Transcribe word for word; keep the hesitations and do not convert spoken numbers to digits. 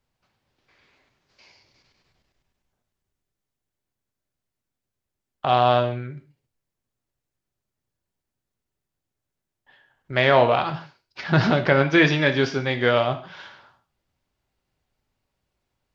嗯，没有吧？可能最新的就是那个